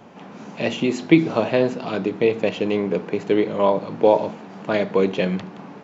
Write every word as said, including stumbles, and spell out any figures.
as she speaks her hands are deftly fashioning the pastry around a ball of pineapple jam